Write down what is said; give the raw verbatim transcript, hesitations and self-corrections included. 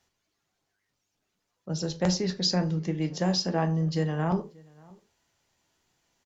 Les espècies que s'han d'utilitzar seran en general: